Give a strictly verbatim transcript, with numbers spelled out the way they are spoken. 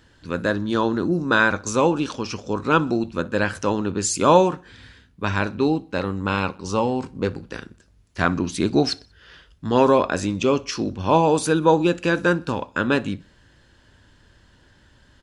و در میان او مرغزاری خوش و خرم بود و درختان بسیار و هر دو در آن مرغزار ببودند. طمروسیه گفت ما را از اینجا چوب ها حاصل باید کردن تا عمدی